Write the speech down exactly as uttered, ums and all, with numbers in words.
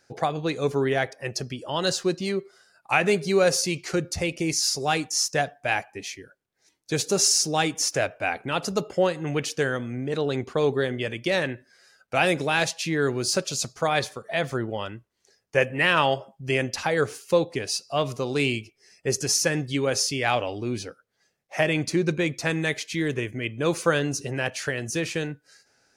will probably overreact. And to be honest with you, I think U S C could take a slight step back this year. Just a slight step back. Not to the point in which they're a middling program yet again, but I think last year was such a surprise for everyone that now the entire focus of the league is to send U S C out a loser. Heading to the Big Ten next year, they've made no friends in that transition.